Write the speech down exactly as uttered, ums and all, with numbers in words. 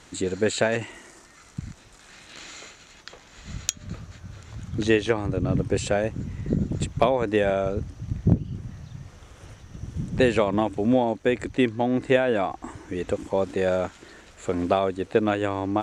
chỉ là bé sai dễ dàng thì nó là bé sai chỉ bảo thì để rồi nó phụ mua bé cái tim mong theo vậy vì tôi có thì phần đầu chỉ tên là do